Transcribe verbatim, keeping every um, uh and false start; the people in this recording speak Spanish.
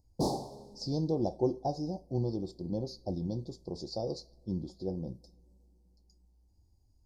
siendo la col ácida uno de los primeros alimentos procesados industrialmente.